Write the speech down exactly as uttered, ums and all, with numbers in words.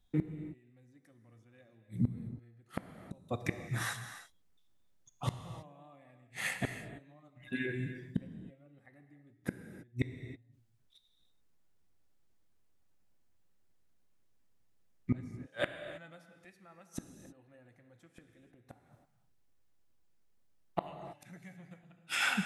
المزيكا البرازيليه قوي، بتخبط كده. اه يعني نيمار، لامين يامال، الحاجات دي بت بتجيب. بس انا بس تسمع بس الاغنيه لكن ما تشوفش الكليب بتاعها. اه الترجمة.